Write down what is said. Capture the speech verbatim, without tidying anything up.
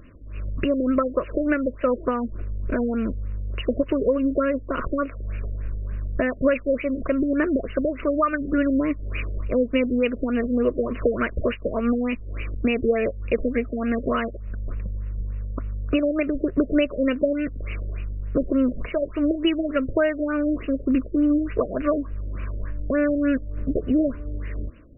be a member. I've got four members so far. Um, so hopefully all you guys that have uh, PlayStation can be a member. So basically what I'm doing in there is maybe every time there's a new update on Fortnite, post it on there. Maybe uh, if everyone is like, you know, maybe we can make it an event. We can show some movie ones and playgrounds, some T V Qs, whatever. Um, but yeah.